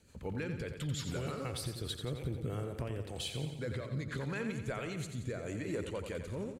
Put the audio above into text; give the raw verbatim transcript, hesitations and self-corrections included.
Problème, t'as tout sous la main. Un stéthoscope, un appareil à tension. D'accord, mais quand même, il t'arrive ce qui t'est arrivé il y a trois quatre ans.